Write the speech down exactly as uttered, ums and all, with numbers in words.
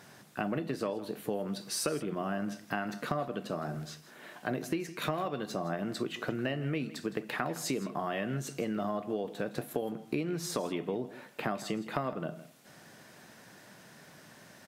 And when it dissolves, it forms sodium ions and carbonate ions. And it's these carbonate ions which can then meet with the calcium ions in the hard water to form insoluble calcium carbonate.